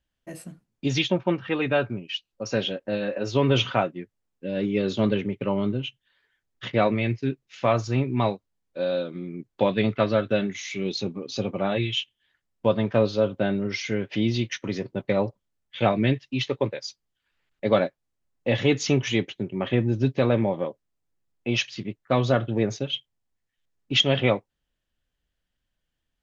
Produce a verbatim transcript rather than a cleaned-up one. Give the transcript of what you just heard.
Essa. Existe um fundo de realidade nisto, ou seja, eh, as ondas rádio, eh, e as ondas micro-ondas realmente fazem mal. Ahm, podem causar danos eh, cere- cerebrais, podem causar danos eh, físicos, por exemplo, na pele. Realmente isto acontece. Agora, a rede cinco G, portanto, uma rede de telemóvel em específico, causar doenças, isto não é real.